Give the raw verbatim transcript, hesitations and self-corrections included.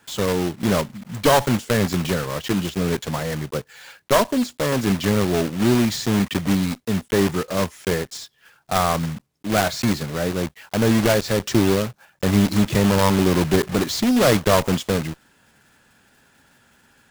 So, you know, Dolphins fans in general, I shouldn't just limit it to Miami, but Dolphins fans in general really seem to be in favor of Fitz um, last season, right? Like, I know you guys had Tua, and he, he came along a little bit, but it seemed like Dolphins fans